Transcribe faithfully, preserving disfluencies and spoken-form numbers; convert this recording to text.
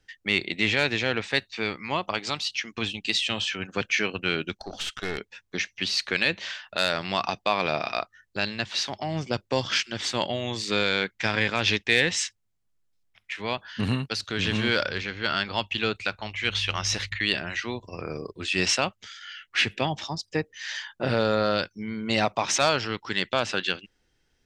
Mais déjà, déjà le fait, euh, moi, par exemple, si tu me poses une question sur une voiture de, de course que, que je puisse connaître, euh, moi, à part la, la neuf cent onze, la Porsche neuf cent onze euh, Carrera G T S, tu vois, Mhm. parce que j'ai vu, Mhm. j'ai vu un grand pilote la conduire sur un circuit un jour euh, aux U S A, je sais pas, en France peut-être. Euh, mais à part ça, je connais pas, ça veut dire.